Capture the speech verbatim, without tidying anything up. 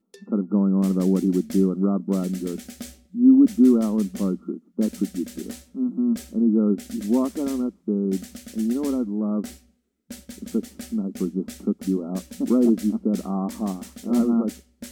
kind of going on about what he would do, and Rob Brydon goes, "You would do Alan Partridge. That's what you do." Mm-hmm. And he goes, "You'd walk out on that stage, and you know what I'd love? If a sniper just took you out right as you said, aha." And uh-huh. I was like,